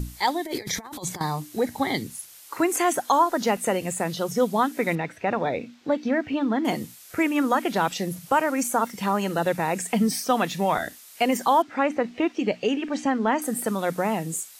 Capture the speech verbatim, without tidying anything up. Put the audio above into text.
Elevate your travel style with Quince. Quince has all the jet-setting essentials you'll want for your next getaway, like European linen, premium luggage options, buttery soft Italian leather bags, and so much more. And is all priced at fifty to eighty percent less than similar brands.